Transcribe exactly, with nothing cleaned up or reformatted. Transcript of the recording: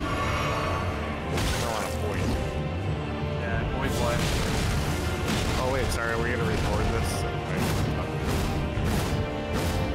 don't want to poison. Yeah, poison life. Oh wait, sorry, are we gonna record this?